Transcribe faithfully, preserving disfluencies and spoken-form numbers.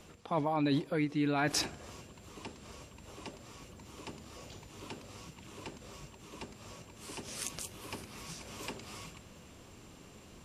Power on the L E D light.